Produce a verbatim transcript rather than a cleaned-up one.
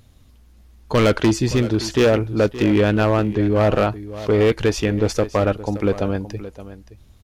Con la crisis industrial, la actividad en Abando y Barra fue decreciendo hasta parar completamente.